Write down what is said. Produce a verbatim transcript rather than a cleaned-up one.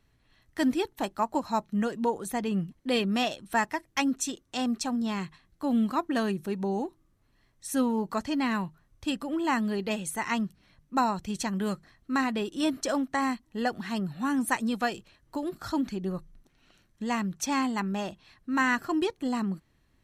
Cần thiết phải có cuộc họp nội bộ gia đình để mẹ và các anh chị em trong nhà cùng góp lời với bố. Dù có thế nào thì cũng là người đẻ ra anh, bỏ thì chẳng được, mà để yên cho ông ta lộng hành hoang dại như vậy cũng không thể được. Làm cha làm mẹ mà không biết làm